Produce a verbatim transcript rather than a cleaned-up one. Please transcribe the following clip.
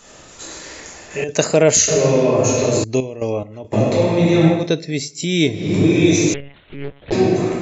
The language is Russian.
Это хорошо, что здорово, но потом меня могут отвезти.